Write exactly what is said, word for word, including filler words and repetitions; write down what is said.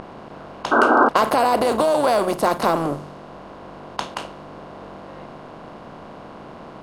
Akara dey go well with akamu.